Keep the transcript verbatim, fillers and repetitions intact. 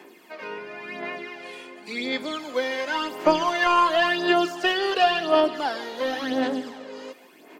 Even when I fall, your hand, you still there hold my hand.